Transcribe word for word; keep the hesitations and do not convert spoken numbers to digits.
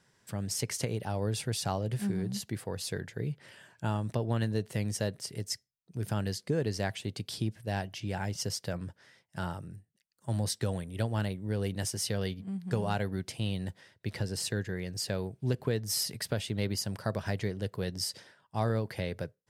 from six to eight hours for solid foods mm-hmm. before surgery. Um, but one of the things that it's we found is good is actually to keep that G I system um, almost going. You don't want to really necessarily mm-hmm. go out of routine because of surgery. And so liquids, especially maybe some carbohydrate liquids, are okay, but